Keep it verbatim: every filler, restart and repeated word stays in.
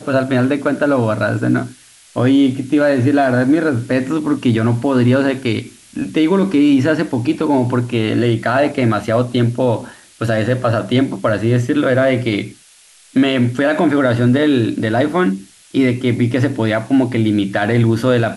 pues al final de cuentas lo borraste, ¿no? Oye, ¿qué te iba a decir? La verdad, mis respetos porque yo no podría, o sea que, te digo lo que hice hace poquito, como porque le dedicaba de que demasiado tiempo, pues a ese pasatiempo, por así decirlo, era de que me fui a la configuración del, del iPhone y de que vi que se podía como que limitar el uso de la